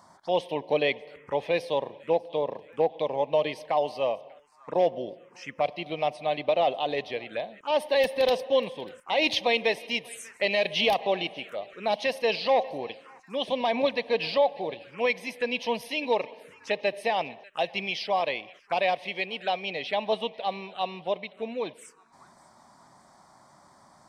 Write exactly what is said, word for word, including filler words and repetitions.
fostul coleg, profesor, doctor, doctor honoris causa Robu și Partidul Național Liberal alegerile, asta este răspunsul. Aici vă investiți energia politică. În aceste jocuri, nu sunt mai mult decât jocuri, nu există niciun singur cetățean al Timișoarei care ar fi venit la mine și am văzut, am, am vorbit cu mulți.